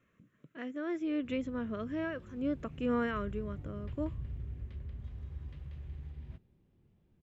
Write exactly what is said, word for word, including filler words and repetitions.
I've never seen you drink so much water. Okay, continue talking while I'll drink water. Go.